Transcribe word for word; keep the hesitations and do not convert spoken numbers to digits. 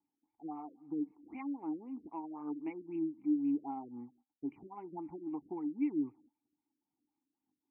uh, the challenge, or maybe the um, the challenge I'm putting before you,